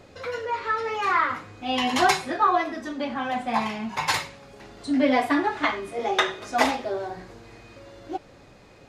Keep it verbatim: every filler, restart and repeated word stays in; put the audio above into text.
准备好了呀！哎，我四宝丸都准备好了噻，准备了三个盘子来装那个。